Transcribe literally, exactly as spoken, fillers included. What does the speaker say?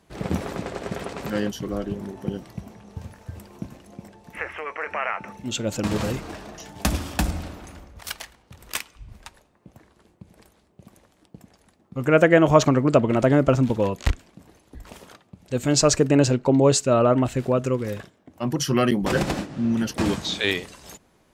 Ahí en Solari, muy para allá. Sensore preparato. No sé qué hacer por ahí. ¿Por qué el ataque no juegas con recluta? Porque el ataque me parece un poco... Defensas que tienes el combo este, la alarma C cuatro que... Van por Solarium, ¿vale? Un escudo. Sí.